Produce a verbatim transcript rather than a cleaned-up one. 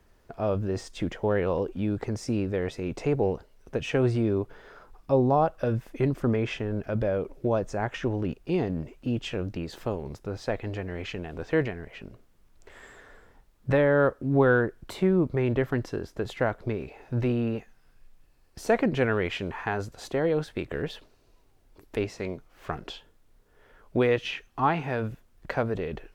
of this tutorial, you can see there's a table that shows you a lot of information about what's actually in each of these phones, the second generation and the third generation. There were two main differences that struck me. The second generation has the stereo speakers facing front, which I have coveted